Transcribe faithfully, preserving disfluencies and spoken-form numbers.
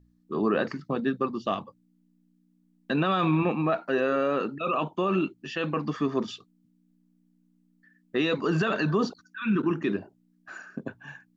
واتلتيكو مدريد برضو صعبه. انما م... م... آه، دوري ابطال شايف برضو فيه فرصه. هي ب- الزمن بص الزمن اللي بيقول كده.